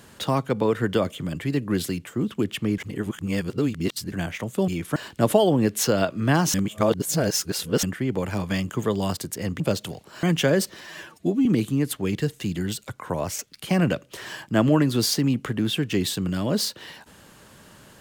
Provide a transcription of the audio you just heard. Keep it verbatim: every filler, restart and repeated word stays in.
talk about her documentary, The Grisly Truth, which made the International Film Festival. Now, following its uh, massive documentary about how Vancouver lost its N B C Festival franchise, will be making its way to theaters across Canada. Now, Mornings with Simi producer Jason Manoas